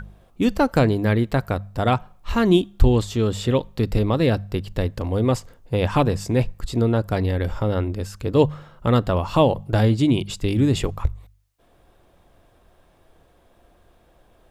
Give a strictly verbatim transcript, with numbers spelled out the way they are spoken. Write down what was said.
豊かになりたかったら歯に投資をしろというテーマでやっていきたいと思います。えー、歯ですね。口の中にある歯なんですけど、あなたは歯を大事にしているでしょうか？